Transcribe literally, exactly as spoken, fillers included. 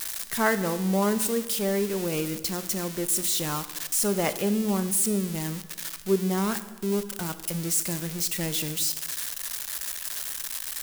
The cardinal mournfully carried away the telltale bits of shell so that anyone seeing them would not look up and discover his treasures.